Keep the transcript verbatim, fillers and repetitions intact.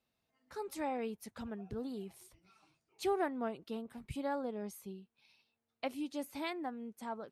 Contrary to common belief, children won't gain computer literacy if you just hand them tablet